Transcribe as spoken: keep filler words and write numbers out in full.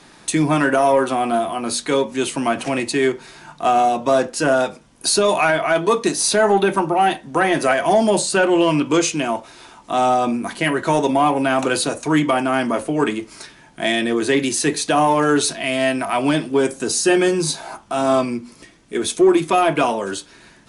two hundred dollars on a, on a scope just for my twenty-two. Uh, but uh, so I, I looked at several different brands. I almost settled on the Bushnell. Um, I can't recall the model now, but it's a three by nine by forty, and it was eighty-six dollars. And I went with the Simmons. Um, it was forty-five dollars.